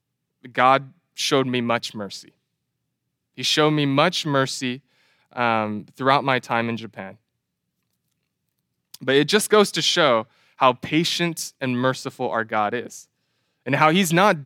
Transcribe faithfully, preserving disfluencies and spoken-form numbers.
God showed me much mercy. He showed me much mercy um, throughout my time in Japan. But it just goes to show how patient and merciful our God is, and how he's not